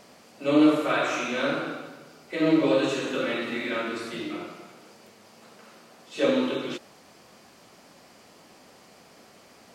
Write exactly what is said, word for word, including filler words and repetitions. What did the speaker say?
non affascina e non gode certamente di grande stima. Sia molto più